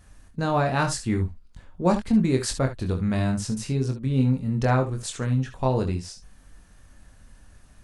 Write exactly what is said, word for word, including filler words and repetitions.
Now I ask you, what can be expected of man since he is a being endowed with strange qualities?